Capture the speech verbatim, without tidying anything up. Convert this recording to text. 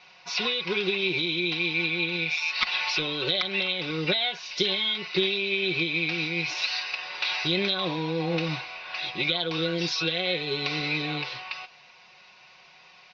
Sweet release, so let me rest in peace. You know, you got a willing slave.